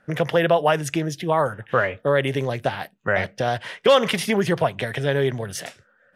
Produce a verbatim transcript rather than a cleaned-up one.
and complain about why this game is too hard, right, or anything like that. Right. But uh, go on and continue with your point, Garrett, because I know you had more to say.